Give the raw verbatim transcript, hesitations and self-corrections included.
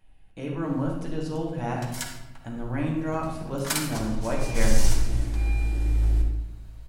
Abram lifted his old hat, and the raindrops glistened on his white hair.